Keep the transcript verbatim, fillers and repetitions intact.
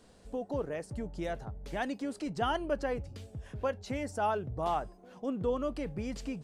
को रेस्क्यू किया था, यानी कि उसकी जान बचाई थी। पर छह साल बाद उन दोनों के बीच की